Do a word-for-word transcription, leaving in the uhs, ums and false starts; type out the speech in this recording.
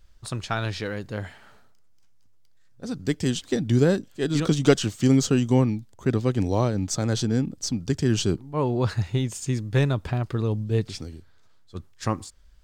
Some China shit right there. That's a dictatorship. You can't do that. Yeah, just because you, you got your feelings hurt, you go and create a fucking law and sign that shit in. That's some dictatorship. Bro, he's he's been a pampered little bitch. So Trump's